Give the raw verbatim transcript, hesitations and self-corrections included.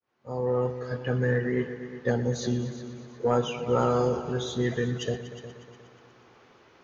"Our Katamari Damacy" was well received in Japan.